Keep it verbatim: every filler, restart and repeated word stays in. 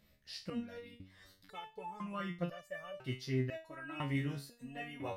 شتون لري. کارپوهان وايي په داسې حال کې چې د کرونا ویروس نوي